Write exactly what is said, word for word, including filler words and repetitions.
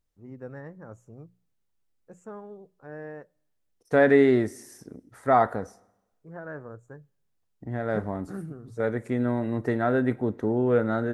vida, né? Assim, são é, Séries fracas, irrelevantes, né? irrelevantes. Série que não, não tem nada de cultura, nada